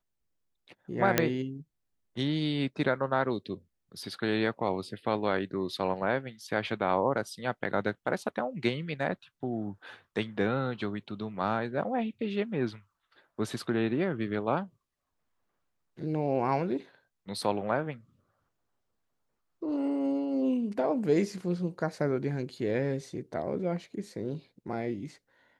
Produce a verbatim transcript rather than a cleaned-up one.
E Mas, bem, aí, e tirando o Naruto, você escolheria qual? Você falou aí do Solo Leveling, você acha da hora, assim, a pegada, parece até um game, né? Tipo, tem dungeon e tudo mais, é um R P G mesmo. Você escolheria viver lá, no aonde? no Solo Leveling? Hum, talvez se fosse um caçador de rank S e tal, eu acho que sim. Mas